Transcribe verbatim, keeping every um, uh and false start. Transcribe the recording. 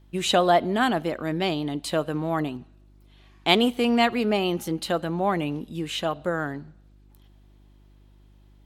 You shall let none of it remain until the morning. Anything that remains until the morning you shall burn.